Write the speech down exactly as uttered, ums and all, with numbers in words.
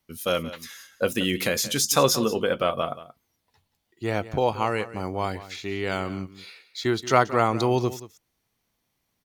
of, um, of the U K. So just tell us a little bit about that. Yeah, poor Harriet, my wife. She um, she was dragged around all the